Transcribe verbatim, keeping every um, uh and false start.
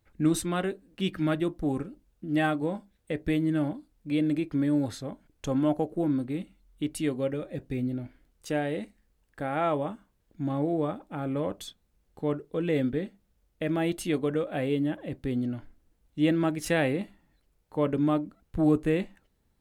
Nus mar gik ma jopur nyago e pinyno gin gik miuso, to moko kuomgi itiyogo e pinyno. Chae, kahawa, maua, alot, kod olembe ema itiyogo ahinya e pinyno. Yien mag chae kod mag puothe